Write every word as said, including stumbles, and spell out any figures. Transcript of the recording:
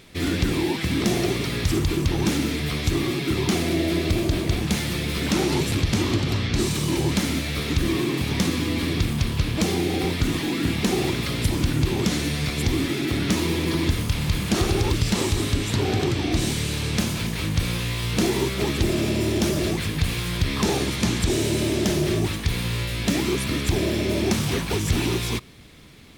Как посылается